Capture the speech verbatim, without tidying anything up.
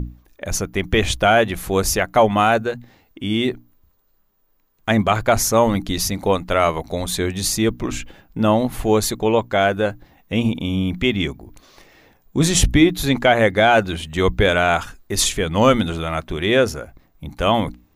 essa tempestade fosse acalmada e a embarcação em que se encontrava com os seus discípulos não fosse colocada em, em perigo. Os espíritos encarregados de operar esses fenômenos da natureza, então,